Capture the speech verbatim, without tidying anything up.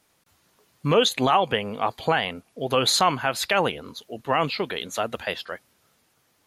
Most Laobing are plain, although some have scallions or brown sugar inside the pastry.